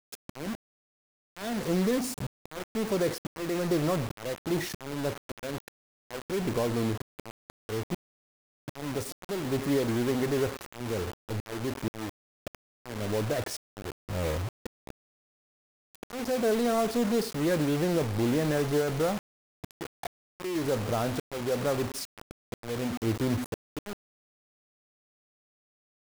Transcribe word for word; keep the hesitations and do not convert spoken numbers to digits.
And in this, directly for the expanded event is not directly shown in the current directory because we need to directly. And the symbol which we are using it is a triangle by which we know about the expanded. Uh, I said earlier also this we are using a Boolean algebra. It is a branch of algebra which started in eighteen forty.